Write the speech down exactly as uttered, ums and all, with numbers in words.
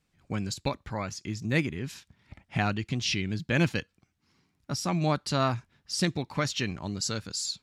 When the spot price is negative, how do consumers benefit? A somewhat uh, simple question on the surface.